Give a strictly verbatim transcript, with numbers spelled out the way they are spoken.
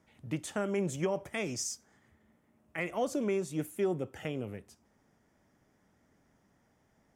determines your pace. And it also means you feel the pain of it.